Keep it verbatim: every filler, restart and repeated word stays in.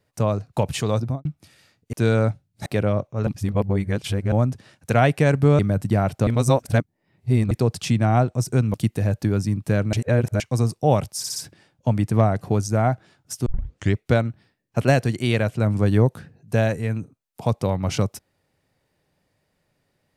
kapcsolatban. Itt Riker a, a legszínűbb igazsága mond. Hát Rikerből émet gyártam, az a hénított csinál, az önmaga kitehető az internet, az az arc, amit vág hozzá, azt tulajdonképpen, hát lehet, hogy éretlen vagyok, de én hatalmasat